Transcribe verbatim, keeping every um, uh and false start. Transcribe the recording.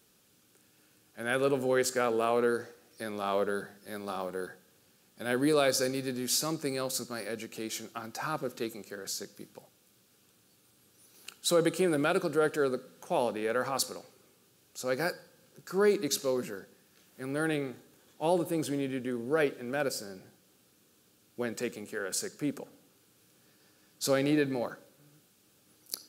And that little voice got louder and louder and louder. And I realized I needed to do something else with my education on top of taking care of sick people. So I became the medical director of the quality at our hospital. So I got great exposure in learning all the things we need to do right in medicine when taking care of sick people. So I needed more.